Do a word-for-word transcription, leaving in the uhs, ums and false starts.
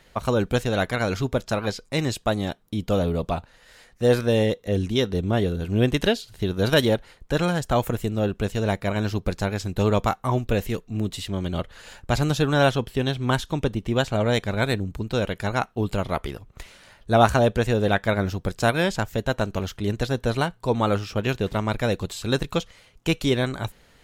bajado el precio de la carga de los Superchargers en España y toda Europa. Desde el diez de mayo de dos mil veintitrés, es decir, desde ayer, Tesla está ofreciendo el precio de la carga en los Superchargers en toda Europa a un precio muchísimo menor, pasando a ser una de las opciones más competitivas a la hora de cargar en un punto de recarga ultra rápido. La bajada de precio de la carga en los Superchargers afecta tanto a los clientes de Tesla como a los usuarios de otra marca de coches eléctricos que quieran hacer